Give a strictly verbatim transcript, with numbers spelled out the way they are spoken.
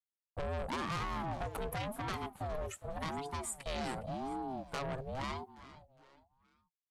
Como tenho falado aqui nos programas da S Q L, Power B I,